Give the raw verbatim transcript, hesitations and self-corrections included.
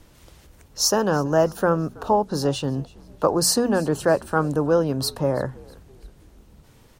Senna led from pole position, but was soon under threat from the Williams pair.